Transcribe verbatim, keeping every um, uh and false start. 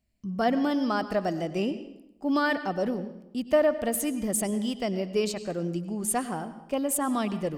ಬರ್ಮನ್ ಮಾತ್ರವಲ್ಲದೆ, ಕುಮಾರ್ ಅವರು ಇತರ ಪ್ರಸಿದ್ಧ ಸಂಗೀತ ನಿರ್ದೇಶಕರೊಂದಿಗೂ ಸಹ ಕೆಲಸ ಮಾಡಿದರು.